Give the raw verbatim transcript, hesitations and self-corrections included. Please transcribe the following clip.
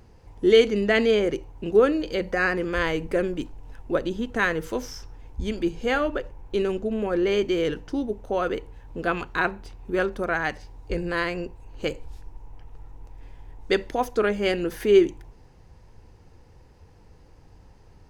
leydi daneeri ngonni e daani maayi Gambi waɗi hitaani fof yimɓe heewɓe ina ngummo leyɗeele tuubakooɓe ngam arde weltoraade e naange he ɓe poftoro heen no feewi